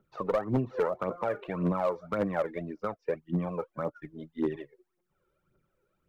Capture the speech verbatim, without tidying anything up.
содрогнулся от атаки на здание Организации Объединенных Наций в Нигерии.